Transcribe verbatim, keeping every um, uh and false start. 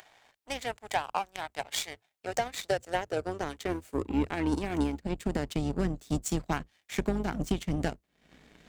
内政部长奥尼尔表示，由当时的泽拉德工党政府于二零一二年推出的这一问题计划是工党继承的